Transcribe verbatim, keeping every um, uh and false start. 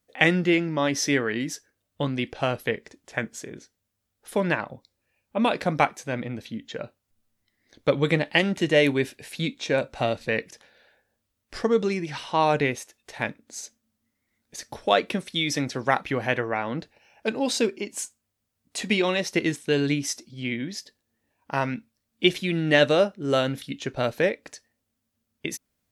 ending my series on the perfect tenses. For now. I might come back to them in the future. But we're going to end today with future perfect, probably the hardest tense. It's quite confusing to wrap your head around, and also it's, to be honest, it is the least used. Um, if you never learn future perfect, it's